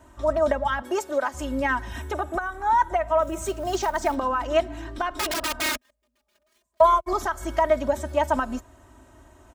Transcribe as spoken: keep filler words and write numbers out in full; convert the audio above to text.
Ini udah mau habis durasinya. Cepet banget deh kalau Bisik nih Shahnaz yang bawain. Tapi gak apa-apa. Selalu saksikan dan juga setia sama Bisik.